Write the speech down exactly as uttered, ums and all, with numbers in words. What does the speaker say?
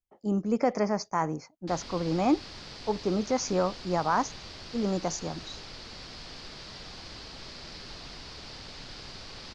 implica tres estadis: descobriment, optimització i abast i limitacions.